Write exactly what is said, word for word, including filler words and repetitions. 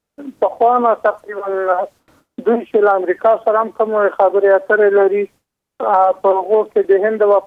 په خوانه تقریبا دوی چې له امریکا سره هم کوم خبرې اترې لري په هغو کې د هند